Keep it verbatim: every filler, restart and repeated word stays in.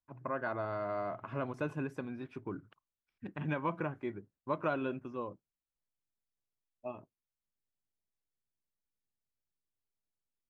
هتفرج على احلى مسلسل لسه منزلش كله. انا بكره كده، بكره الانتظار. اه.